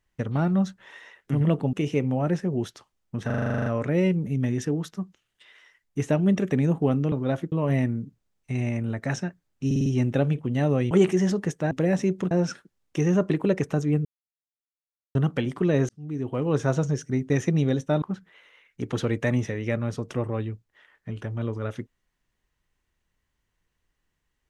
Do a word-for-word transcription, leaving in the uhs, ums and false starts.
hermanos. No me Ujú. lo como que dije, me voy a dar ese gusto. O sea, ahorré y me di ese gusto. Y estaba muy entretenido jugando los gráficos en, en la casa y entra mi cuñado y, oye, ¿qué es eso que está? Pre así, por- ¿qué es esa película que estás viendo? Una película, es un videojuego, es Assassin's Creed, de ese nivel está lejos. Y pues ahorita ni se diga, no es otro rollo el tema de los gráficos.